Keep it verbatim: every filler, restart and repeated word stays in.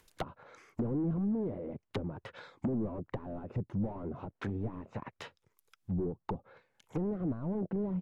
Ne on ihan mielettömät. Mulla on tällaiset vanhat räsät. Vuokko. Ja nämä on kyllä